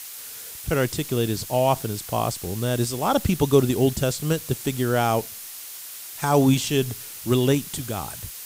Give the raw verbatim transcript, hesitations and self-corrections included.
try to articulate as often as possible, and that is a lot of people go to the Old Testament to figure out how we should relate to God.